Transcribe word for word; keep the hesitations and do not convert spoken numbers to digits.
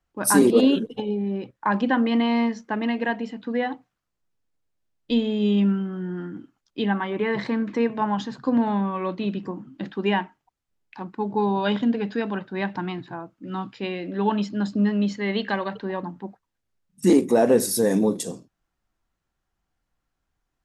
Pues sí, aquí, eh, aquí también es, también es gratis estudiar y, y la mayoría de gente, vamos, es como lo típico, estudiar. Tampoco, hay gente que estudia por estudiar también, o sea, no es que luego ni, no- ni se dedica a lo que ha estudiado tampoco. sí, claro, eso se ve mucho.